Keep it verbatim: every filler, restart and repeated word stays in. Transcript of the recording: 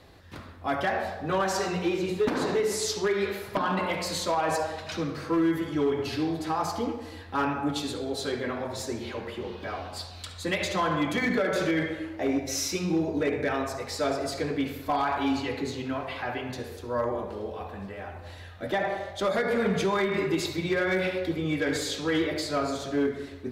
Okay, nice and easy. So there's three fun exercises to improve your dual tasking, um, which is also going to obviously help your balance. So next time you do go to do a single leg balance exercise, it's going to be far easier because you're not having to throw a ball up and down. Okay, so I hope you enjoyed this video, giving you those three exercises to do with